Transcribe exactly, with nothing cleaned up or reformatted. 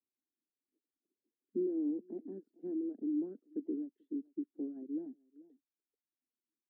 No, I asked Pamela and Mark for directions before I left.